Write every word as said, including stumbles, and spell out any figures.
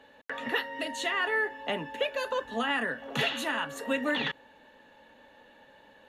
Cut the chatter and pick up a platter. Good job, Squidward.